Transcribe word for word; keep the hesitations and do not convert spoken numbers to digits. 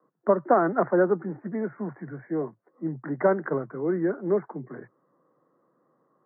Per tant, ha fallat el principi de substitució, implicant que la teoria no es compleix.